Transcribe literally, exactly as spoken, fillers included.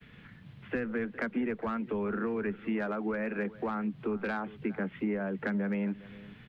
Serve capire quanto orrore sia la guerra e quanto drastica sia il cambiamento,